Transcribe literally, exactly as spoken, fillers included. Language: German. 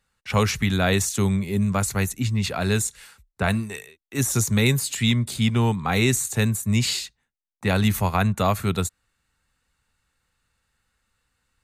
Schauspielleistung, in was weiß ich nicht alles, dann ist das Mainstream-Kino meistens nicht der Lieferant dafür, dass